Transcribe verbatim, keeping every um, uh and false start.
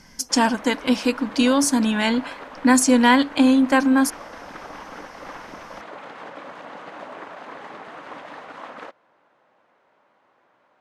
Charter ejecutivos a nivel nacional e internacional.